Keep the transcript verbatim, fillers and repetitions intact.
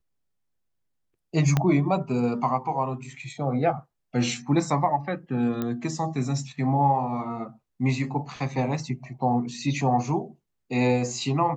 Et du coup, Imad, euh, par rapport à notre discussion hier, ben, je voulais savoir en fait euh, quels sont tes instruments euh, musicaux préférés si tu, t'en- si tu en joues. Et sinon,